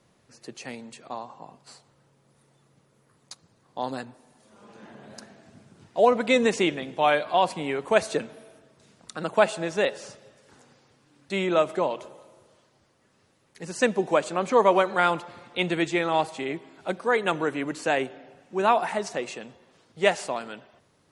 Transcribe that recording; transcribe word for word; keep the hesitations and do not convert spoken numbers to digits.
to change our hearts. Amen. Amen. I want to begin this evening by asking you a question. And the question is this: do you love God? It's a simple question. I'm sure if I went round individually and asked you, a great number of you would say, without hesitation, yes, Simon,